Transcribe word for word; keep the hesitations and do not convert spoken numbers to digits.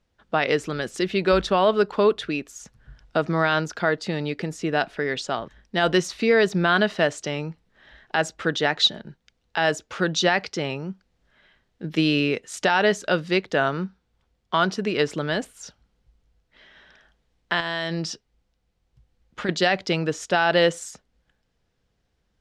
by Islamists. If you go to all of the quote tweets of Moran's cartoon, you can see that for yourself. Now, this fear is manifesting as projection, as projecting the status of victim onto the Islamists and projecting the status